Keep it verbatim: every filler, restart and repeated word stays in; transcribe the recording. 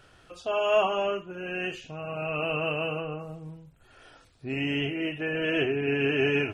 salvation. He did